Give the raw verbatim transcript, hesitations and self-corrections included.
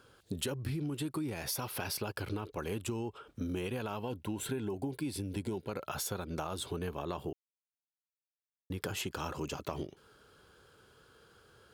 जब भी मुझे कोई ऐसा फैसला करना पड़े जो मेरे अलावा दूसरे लोगों की जिंदगियों पर असरअंदाज होने वाला हो, का शिकार हो जाता हूं।